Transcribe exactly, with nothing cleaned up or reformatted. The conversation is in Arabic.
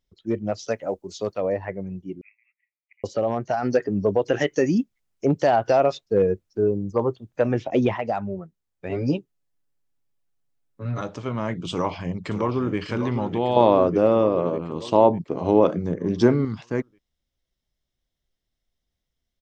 تطوير نفسك او كورسات او اي حاجه من دي. بس طالما انت عندك انضباط الحته دي، انت هتعرف ت- تنضبط وتكمل في اي حاجه عموما. فاهمني؟ أمم، اتفق معاك بصراحة. يمكن برضو اللي بيخلي الموضوع ده صعب هو ان الجيم محتاج